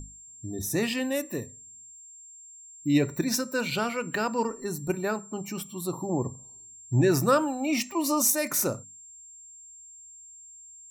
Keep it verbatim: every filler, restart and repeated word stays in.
Не се женете! И актрисата Жажа Габор е с брилянтно чувство за хумор. Не знам нищо за секса!